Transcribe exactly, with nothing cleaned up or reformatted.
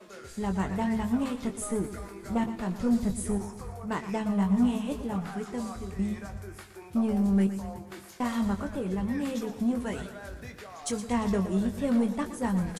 là bạn đang lắng nghe thật sự, đang cảm thông thật sự, bạn đang lắng nghe hết lòng với tâm từ bi. Nhưng mấy ta mà có thể lắng nghe được như vậy? Chúng ta đồng ý theo nguyên tắc rằng